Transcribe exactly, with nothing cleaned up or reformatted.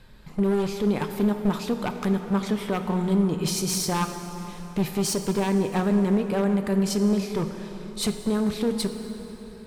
nuilluni arfinermarluk aqqanermarlullu akornanni ississaa piffissa pilaani avannamik avannakangisimillu sukniamulluutuk